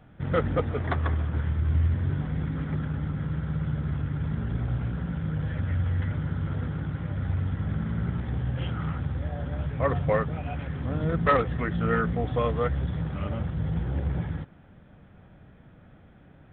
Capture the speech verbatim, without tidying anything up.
Hard to park. It barely squeaks through there, full size axles.